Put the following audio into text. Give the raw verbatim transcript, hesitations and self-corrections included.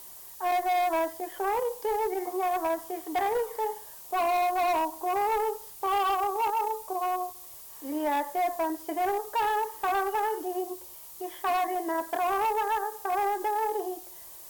А ви ваші шойте, від мене ваші вдайте, полоку, полоку. Віяте пан свілка, поводить, і шаві направо подарить.